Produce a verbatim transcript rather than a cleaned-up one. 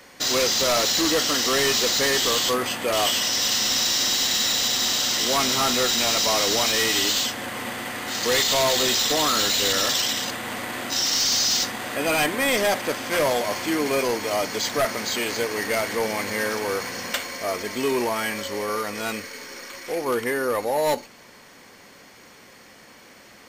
with uh, two different grades of paper. First uh, one hundred and then about a one eighty. Break all these corners here. And then I may have to fill a few little uh, discrepancies that we got going here where uh, the glue lines were. And then over here of all